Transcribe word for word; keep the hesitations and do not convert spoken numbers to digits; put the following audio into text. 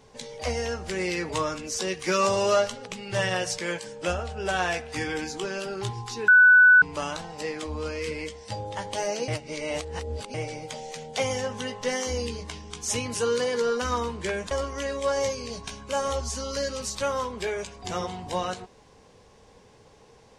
Everyone said go and ask her, love like yours will should my way. Every day seems a little longer, every way love's a little stronger, come what